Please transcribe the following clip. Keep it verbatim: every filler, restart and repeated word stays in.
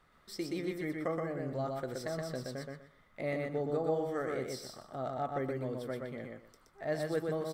C E V three programming block for the sound sensor, and we'll go over its uh, operating modes right here. As with most